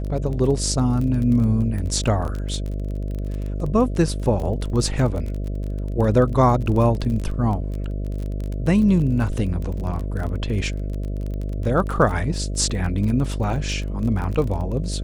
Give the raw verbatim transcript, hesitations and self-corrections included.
by the little sun and moon and stars. Above this vault was heaven, where their God dwelt enthroned. They knew nothing of the law of gravitation. Their Christ, standing in the flesh on the Mount of Olives,